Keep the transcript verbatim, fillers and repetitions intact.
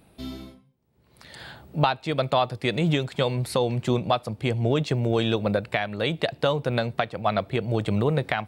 บาดเจ็บบันตอตะเทียนนี้ยืงขยมโสมจูนบัดสัมเพียมวยจมวยลูกบันดัดแกมเลยจะต้องตะนังปัจจุบันอภิมวยจำนวนในการ